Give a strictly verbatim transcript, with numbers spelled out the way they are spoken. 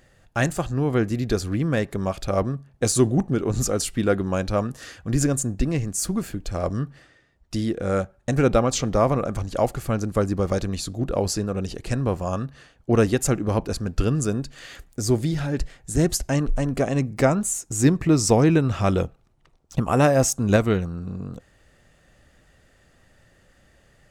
Einfach nur, weil die, die das Remake gemacht haben, es so gut mit uns als Spieler gemeint haben und diese ganzen Dinge hinzugefügt haben, die äh, entweder damals schon da waren und einfach nicht aufgefallen sind, weil sie bei weitem nicht so gut aussehen oder nicht erkennbar waren, oder jetzt halt überhaupt erst mit drin sind, sowie halt selbst ein, ein, eine ganz simple Säulenhalle im allerersten Level,